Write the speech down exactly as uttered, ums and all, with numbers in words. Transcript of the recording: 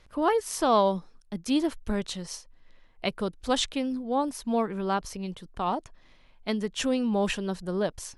Quite so. A deed of purchase, echoed Plushkin, once more relapsing into thought, and the chewing motion of the lips.